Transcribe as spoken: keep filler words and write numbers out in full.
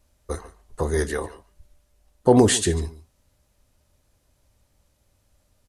powiedział: pomóżcie mi.